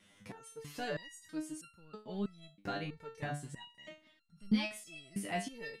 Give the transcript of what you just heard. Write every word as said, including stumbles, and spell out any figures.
The first was to support all you budding podcasters out there. The next is, as you heard,